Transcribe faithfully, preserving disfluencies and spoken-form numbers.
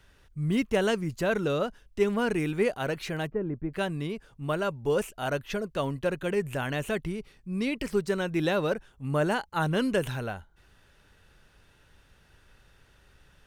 मी त्याला विचारलं तेव्हा रेल्वे आरक्षणाच्या लिपिकांनी मला बस आरक्षण काउंटरकडे जाण्यासाठी नीट सूचना दिल्यावर मला आनंद झाला.